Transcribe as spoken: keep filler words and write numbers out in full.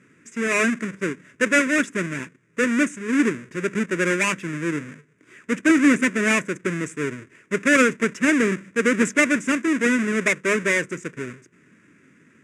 See, are incomplete. But they're worse than that. They're misleading to the people that are watching and reading them. Which brings me to something else that's been misleading. Reporters pretending that they discovered something brand new about Bergdahl's disappearance.